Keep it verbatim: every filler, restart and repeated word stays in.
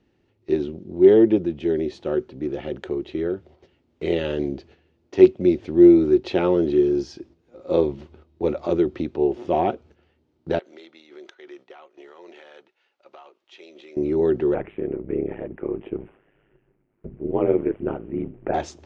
is where did the journey start to be the head coach here, and take me through the challenges of what other people thought that maybe even created doubt in your own head about changing your direction of being a head coach of one of, if not the best